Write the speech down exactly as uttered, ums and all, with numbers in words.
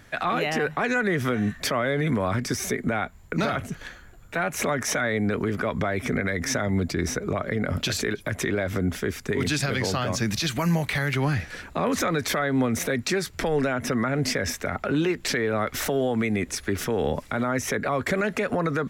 I, yeah. just, I don't even try anymore. I just think that... No. that That's like saying that we've got bacon and egg sandwiches at, like, you know, just at eleven fifteen. We're just having signs saying there's just one more carriage away. I was on a train once. They just pulled out of Manchester, literally like four minutes before, and I said, "Oh, can I get one of the